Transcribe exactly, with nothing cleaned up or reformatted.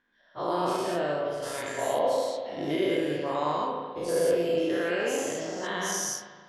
Um, so it's not my fault. I knew it was wrong. It's okay to be growing, and sometimes